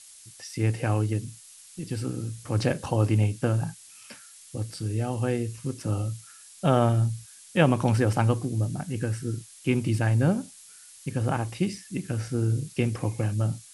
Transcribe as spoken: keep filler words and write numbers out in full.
协调员，也就是 project coordinator 啦。我主要会负责，呃，因为我们公司有三个部门嘛，一个是 game designer， 一个是 artist， 一个是 game programmer。